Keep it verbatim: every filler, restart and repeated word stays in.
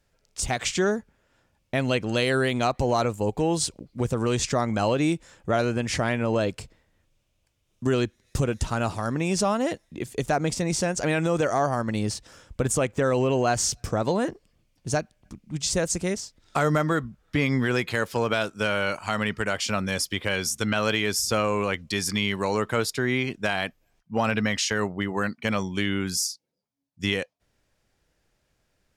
texture and like layering up a lot of vocals with a really strong melody rather than trying to like really put a ton of harmonies on it, if if that makes any sense. I mean, I know there are harmonies, but it's like they're a little less prevalent. Is that, would you say that's the case? I remember being really careful about the harmony production on this because the melody is so like Disney roller coastery that wanted to make sure we weren't going to lose the